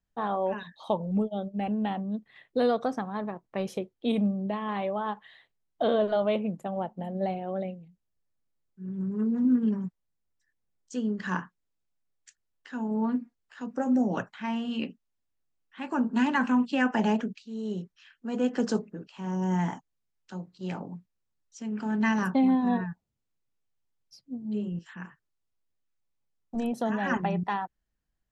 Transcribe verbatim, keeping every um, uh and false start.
ซาวด์ค่ะของเมืองนั้นๆแล้วเราก็สามารถแบบไปเช็คอินได้ว่าเออเราไปถึงจังหวัดนั้นแล้วอะไรเงี้ยอืมจริงค่ะเขาเขาโปรโมทให้ให้คนให้นักท่องเที่ยวไปได้ทุกที่ไม่ได้กระจุกอยู่แค่โตเกียวซึ่งก็น่ารักใช่มากใช่ๆดีค่ะนี่ส่วนใหญ่อาหารไปตาม